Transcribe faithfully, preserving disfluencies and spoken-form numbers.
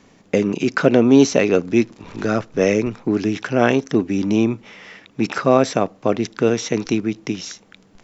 an economist at a big Gulf bank who declined to be named because of political sensitivities